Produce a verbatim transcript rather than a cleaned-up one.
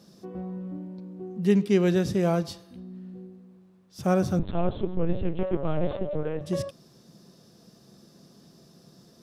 जिनकी वजह से आज सारा संसार सुखमनी शिव जी की वाणी से जुड़ा है, जिस